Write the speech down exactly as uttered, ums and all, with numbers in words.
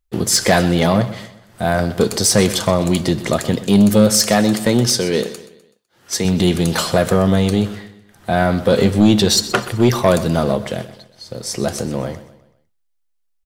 it would scan the eye. Um, but to save time, we did like an inverse scanning thing, so it seemed even cleverer maybe. Um, but if we just if we hide the null object, so it's less annoying.